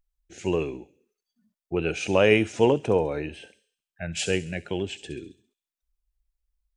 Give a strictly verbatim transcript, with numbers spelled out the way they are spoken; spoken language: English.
flew, with a sleigh full of toys, and Saint Nicholas too.